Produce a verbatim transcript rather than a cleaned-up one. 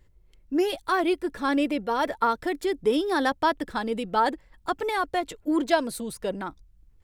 में हर इक खाने दे बाद आखर च देहीं आह्‌ला भत्त खाने दे बाद अपने आपै च ऊर्जा मसूस करनां।